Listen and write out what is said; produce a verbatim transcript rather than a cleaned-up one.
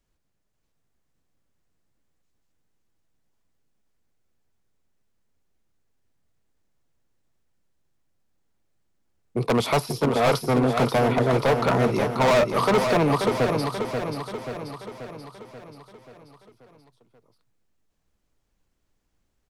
انت مش حاسس ان ارسنال ممكن تعمل حاجه؟ متوقع عادي يعني، هو خلص كان الماتش اللي فات.